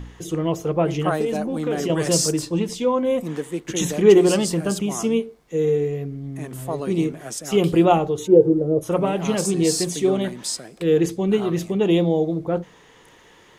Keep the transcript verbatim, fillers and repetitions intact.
sulla nostra pagina Facebook, siamo sempre a disposizione, ci scrivete veramente in tantissimi, eh, quindi sia in privato sia sulla nostra pagina, quindi attenzione, eh, risponde, risponderemo comunque a